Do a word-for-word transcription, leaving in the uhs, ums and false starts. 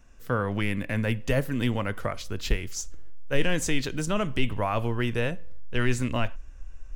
for a win, and they definitely want to crush the Chiefs. They don't see each other. There's not a big rivalry there. There isn't like